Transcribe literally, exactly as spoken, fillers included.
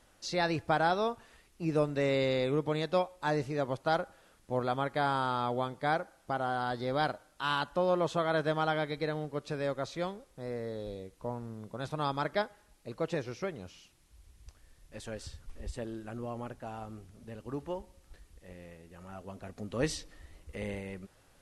se ha disparado y donde el Grupo Nieto ha decidido apostar por la marca One Car para llevar a todos los hogares de Málaga que quieran un coche de ocasión eh, con, con esta nueva marca, el coche de sus sueños. Eso es, es el, la nueva marca del grupo, eh, llamada one car punto es. Eh,